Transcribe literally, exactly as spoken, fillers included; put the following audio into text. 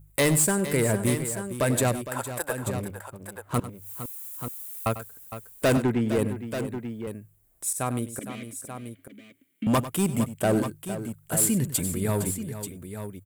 ꯑꯦꯟꯁꯥꯡ ꯀꯌꯥꯗꯤ ꯄꯟꯖꯥꯕ ꯈꯛꯇꯗ ꯇꯟꯗꯨꯔꯤ ꯌꯦꯟ ꯇꯟꯗꯨꯔꯤ ꯌꯦꯟ ꯁꯥꯃꯤ ꯀꯕꯥꯕ ꯃꯛꯀꯤ ꯗꯤ ꯇꯜ ꯑꯁꯤꯅꯆꯤꯡꯕ ꯌꯥꯎꯔꯤ